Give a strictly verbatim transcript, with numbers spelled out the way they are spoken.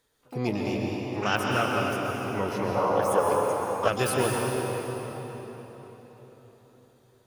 Community, last but not least, emotional resilience. Now this one